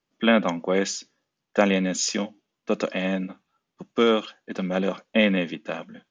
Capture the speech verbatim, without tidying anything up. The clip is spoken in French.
plein d'angoisse, d'aliénation, d'auto-haine, de peur et de malheur inévitable.